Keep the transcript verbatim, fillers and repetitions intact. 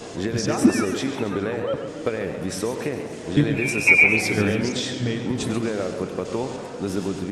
Želede so se očitno bile previsoke, želede so se pa niso nič, nič drugega kot pa to, da zagotovi